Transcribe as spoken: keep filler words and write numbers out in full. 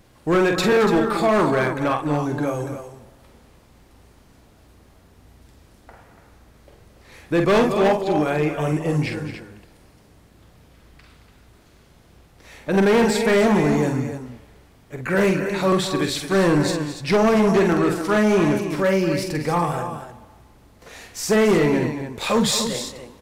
were in a terrible car wreck not long ago. They both walked away uninjured. And the man's family and a great host of his friends joined in a refrain of praise to God, saying and posting,